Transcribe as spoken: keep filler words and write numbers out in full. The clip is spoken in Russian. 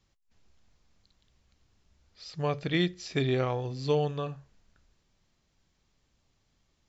смотреть сериал зона